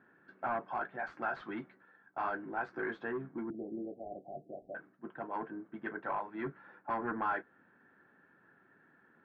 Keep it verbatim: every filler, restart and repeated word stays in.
uh, podcast last week. On uh, last Thursday, we would normally have had a podcast that would come out and be given to all of you. However, my